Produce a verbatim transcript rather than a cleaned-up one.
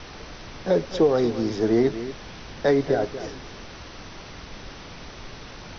Ad tuɣ idizrin ay d-iɛeddan.